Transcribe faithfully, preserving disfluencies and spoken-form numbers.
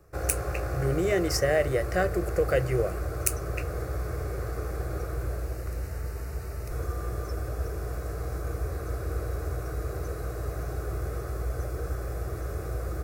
Dunia ni sayari ya tatu kutoka Jua.